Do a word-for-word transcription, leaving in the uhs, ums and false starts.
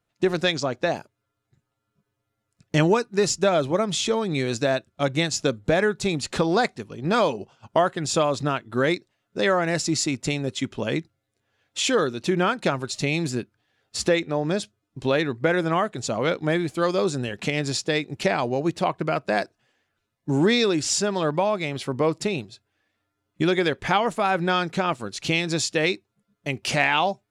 different things like that. And what this does, what I'm showing you is that against the better teams collectively, no, Arkansas is not great. They are an S E C team that you played. Sure, the two non-conference teams that State and Ole Miss played are better than Arkansas. Well, maybe throw those in there, Kansas State and Cal. Well, we talked about that. Really similar ball games for both teams. You look at their Power Five non-conference, Kansas State and Cal,